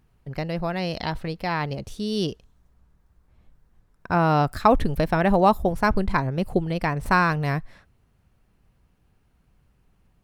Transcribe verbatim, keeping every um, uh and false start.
เหมือนกันโดยเฉพาะในแอฟริกาเนี่ยที่เอ่อเข้าถึงไฟฟ้าไม่ได้เพราะว่าโครงสร้างพื้นฐานมันไม่คุ้มในการสร้างนะ